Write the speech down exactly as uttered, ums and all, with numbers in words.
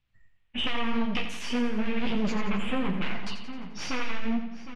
Sharon gets to really enjoy the food, but Sharon